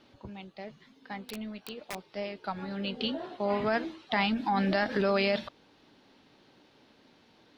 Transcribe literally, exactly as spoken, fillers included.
Documented continuity of their community over time on the lower.